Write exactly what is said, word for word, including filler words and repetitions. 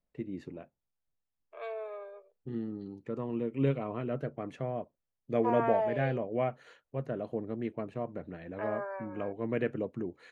ที่ดีสุดละอืมอืมก็ต้องเลือกเลือกเอาฮะแล้วแต่ความชอบเราใช่เราบอกไม่ได้หรอกว่าว่าแต่ละคนเขามีความชอบแบบไหนแล้วอ่ก็อืมเราาก็ไม่ได้ไปลบหลู่